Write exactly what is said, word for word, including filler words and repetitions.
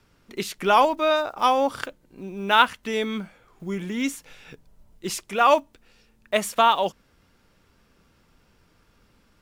Ich glaube auch nach dem Release, ich glaube, es war auch